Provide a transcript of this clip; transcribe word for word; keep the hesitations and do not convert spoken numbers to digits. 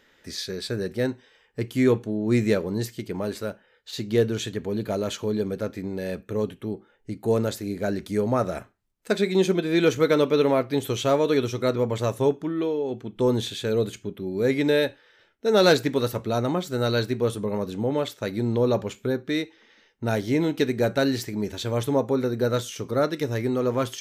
της Σεντ-Ετιέν, εκεί όπου ήδη αγωνίστηκε και μάλιστα συγκέντρωσε και πολύ καλά σχόλια μετά την πρώτη του εικόνα στη γαλλική ομάδα. Θα ξεκινήσω με τη δήλωση που έκανε ο Πέντρο Μαρτίν στο Σάββατο για τον Σωκράτη Παπασταθόπουλο, όπου τόνισε σε ερώτηση που του έγινε: δεν αλλάζει τίποτα στα πλάνα μας, δεν αλλάζει τίποτα στον προγραμματισμό μας, θα γίνουν όλα όπως πρέπει να γίνουν και την κατάλληλη στιγμή. Θα σεβαστούμε απόλυτα την κατάσταση του Σωκράτη και θα γίνουν όλα βάσει του